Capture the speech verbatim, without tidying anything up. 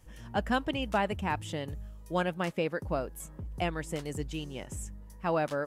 accompanied by the caption, "One of my favorite quotes, Emerson is a genius." However,